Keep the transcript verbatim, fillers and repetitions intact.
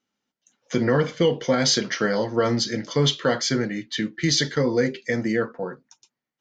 The Northville Placid Trail runs in close proximity to Piseco Lake and the airport.